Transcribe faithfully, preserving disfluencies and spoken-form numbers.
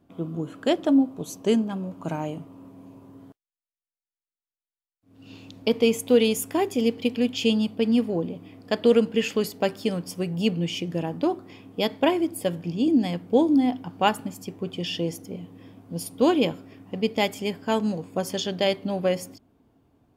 любовь к этому пустынному краю. Это история искателей приключений по неволе, которым пришлось покинуть свой гибнущий городок и отправиться в длинное, полное опасности путешествие. В историях обитателей холмов вас ожидает новая встреча.